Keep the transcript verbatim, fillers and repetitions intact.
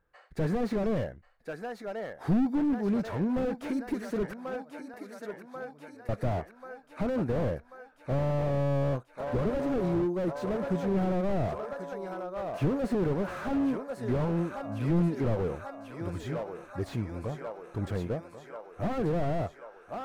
자, 지난 시간에 자, 지난 시간에 굵은분이 정말 케이티엑스를 정말 케이티엑스를 정말 맞다 하는데 어 여러 가지 이유가 있지만 그 중에 하나가 그 중에 하나가 기억나세요, 여러분? 한명윤이라고요. 누구지? 내 친구인가? 동창인가? 아, 아니야.